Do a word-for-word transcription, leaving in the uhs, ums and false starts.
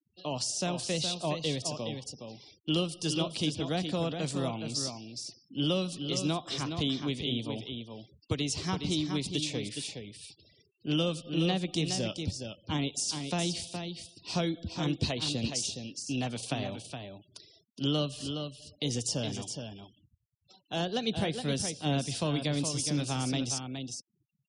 or selfish, or, selfish or, irritable. or irritable. Love does Love not keep, does a, not record keep a record of wrongs. Of wrongs. Love, Love is not is happy, not with, happy evil, with evil, but is happy, but is happy with, the with the truth. Love, Love never, gives, never up, gives up, and its and faith, its faith hope, hope, and patience, and patience never, fail. never fail. Love, Love is eternal. Is eternal. Uh, let me pray uh, for let us, pray for uh, us before uh, we go before into we some, go of, our some of our main discussions.